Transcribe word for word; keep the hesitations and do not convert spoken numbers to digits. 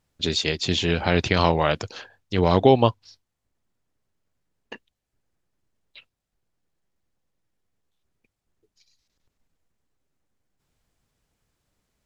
这些其实还是挺好玩的。你玩过吗？